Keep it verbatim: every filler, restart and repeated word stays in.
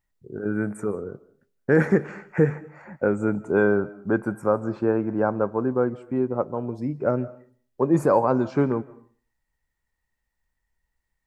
Das sind so, das sind äh, Mitte zwanzig-Jährige, die haben da Volleyball gespielt, hatten noch Musik an und ist ja auch alles schön und